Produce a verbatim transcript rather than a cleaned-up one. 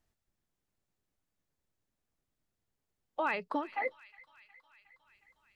Olha, com, cer-